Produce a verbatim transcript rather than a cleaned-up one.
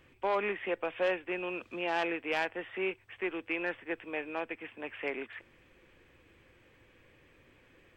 Πόλεις, οι επαφές δίνουν μια άλλη διάθεση στη ρουτίνα, στην καθημερινότητα και στην εξέλιξη.